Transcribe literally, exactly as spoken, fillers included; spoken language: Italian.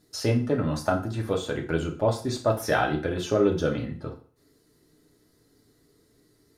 Assente nonostante ci fossero i presupposti spaziali per il suo alloggiamento.